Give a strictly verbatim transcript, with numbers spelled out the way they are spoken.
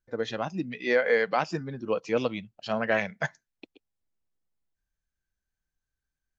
يا باشا ابعت لي ابعت لي المنيو دلوقتي، يلا بينا عشان انا جعان.